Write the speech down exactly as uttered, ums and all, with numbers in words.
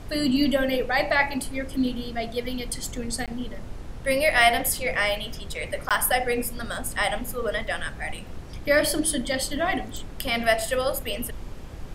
food you donate right back into your community by giving it to students that need it. Bring your items to your I N E teacher. The class that brings in the most items will win a donut party. Here are some suggested items. Canned vegetables, beans,